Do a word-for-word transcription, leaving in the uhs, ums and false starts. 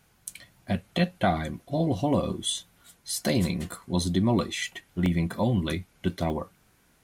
At that time All Hallows Staining was demolished, leaving only the tower.